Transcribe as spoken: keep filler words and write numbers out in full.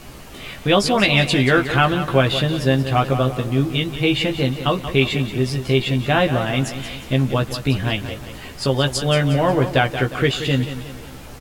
We also want to answer your common questions and talk about the new inpatient and outpatient visitation guidelines and what's behind it. So let's learn more with Doctor Christian